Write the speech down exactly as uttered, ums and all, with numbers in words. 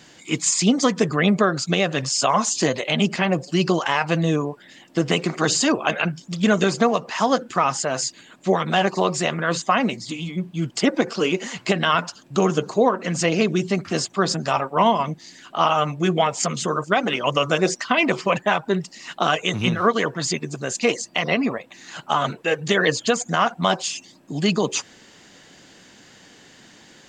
it seems like the Greenbergs may have exhausted any kind of legal avenue that they can pursue. I, I'm, you know, there's no appellate process for a medical examiner's findings. You, you typically cannot go to the court and say, hey, we think this person got it wrong. Um, we want some sort of remedy, although that is kind of what happened uh, in, mm-hmm. in earlier proceedings in this case. At any rate, um, there is just not much legal tr-